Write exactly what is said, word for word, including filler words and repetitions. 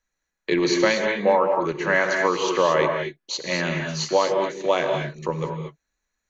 It was faintly marked with the transverse stripes and slightly flattened from the